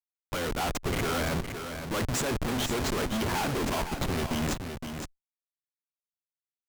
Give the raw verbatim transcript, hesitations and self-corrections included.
player, that's for sure. And like you said, Finch looks like he had those opportunities